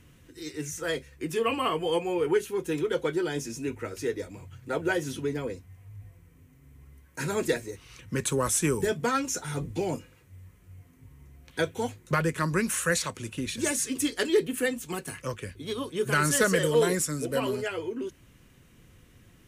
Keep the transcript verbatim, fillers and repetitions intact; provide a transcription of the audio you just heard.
It's like it's a normal more wishful thing. You the quadrille lines is new crowd here the amount. Now lines is way away. Announce that. The banks are gone. Echo. But they can bring fresh applications. Yes, it is a different matter. Okay. You you can say, say oh, license.